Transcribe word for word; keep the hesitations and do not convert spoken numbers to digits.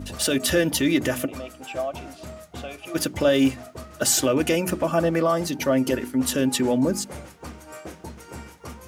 So turn two, you're definitely making charges. So if you were to play a slower game for behind enemy lines and try and get it from turn two onwards,